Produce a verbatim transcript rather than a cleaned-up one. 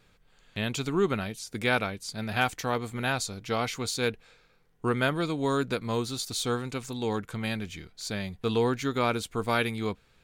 And to the Reubenites, the Gadites, and the half-tribe of Manasseh, Joshua said, Remember the word that Moses the servant of the Lord commanded you, saying, The Lord your God is providing you a